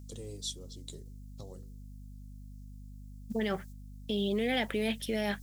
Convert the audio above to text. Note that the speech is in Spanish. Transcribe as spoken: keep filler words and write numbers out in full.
precio, así que está bueno. Bueno, eh, no era la primera vez que iba